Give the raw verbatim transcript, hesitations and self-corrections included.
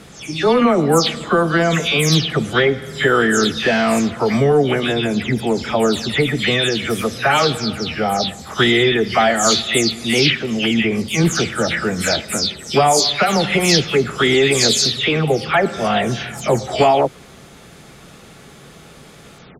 The Illinois Works program aims to break barriers down for more women and people of color to take advantage of the thousands of jobs created by our state's nation-leading infrastructure investments, while simultaneously creating a sustainable pipeline of qualified